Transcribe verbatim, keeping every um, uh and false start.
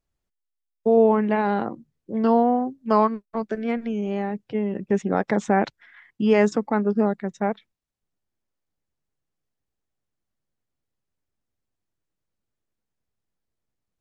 Hola, no, no, no tenía ni idea que, que se iba a casar. ¿Y eso cuándo se va a casar?